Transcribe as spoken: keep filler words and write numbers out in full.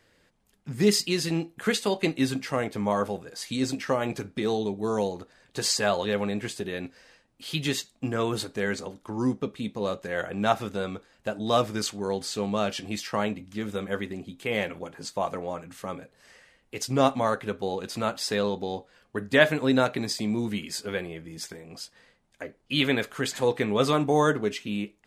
This isn't... Chris Tolkien isn't trying to marvel this. He isn't trying to build a world to sell, get everyone interested in. He just knows that there's a group of people out there, enough of them, that love this world so much, and he's trying to give them everything he can of what his father wanted from it. It's not marketable. It's not saleable. We're definitely not going to see movies of any of these things. I, even if Chris Tolkien was on board, which he